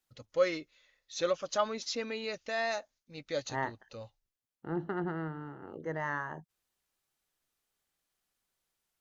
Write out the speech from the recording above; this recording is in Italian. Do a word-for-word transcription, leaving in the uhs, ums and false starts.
Poi se lo facciamo insieme io e te, mi piace Eh. tutto. Grazie.